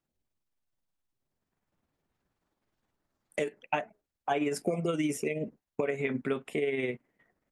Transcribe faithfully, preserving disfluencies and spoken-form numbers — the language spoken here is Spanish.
Eh, ah, ahí es cuando dicen, por ejemplo, que